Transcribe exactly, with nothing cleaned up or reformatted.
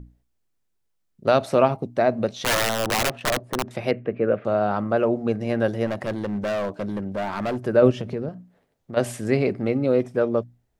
لا بصراحة كنت قاعد بتشاء، ما بعرفش اقعد ثابت في حتة كده، فعمال اقوم من هنا لهنا اكلم ده واكلم ده، عملت دوشة كده. بس زهقت مني وقلت يلا.